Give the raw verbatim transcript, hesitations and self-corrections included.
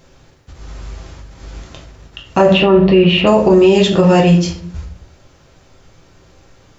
О чем ты еще умеешь говорить?